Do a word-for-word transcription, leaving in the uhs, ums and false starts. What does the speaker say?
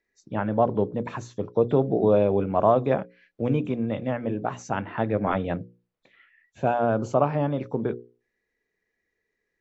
يعني برضو بنبحث في الكتب والمراجع ونيجي نعمل بحث عن حاجة معينة. فبصراحة يعني الكمبيوتر